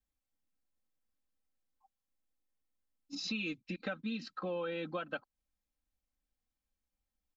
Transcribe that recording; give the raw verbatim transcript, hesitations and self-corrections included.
Sì, ti capisco e guarda,